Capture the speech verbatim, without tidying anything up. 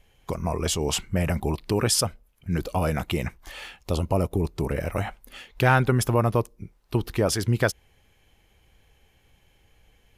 uskonnollisuus meidän kulttuurissa nyt ainakin. Tässä on paljon kulttuurieroja. Kääntymistä voidaan tot- tutkia, siis mikä